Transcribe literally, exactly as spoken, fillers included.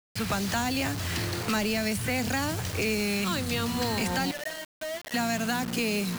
Su pantalla, María Becerra. Eh, Ay, mi amor. Está, la verdad que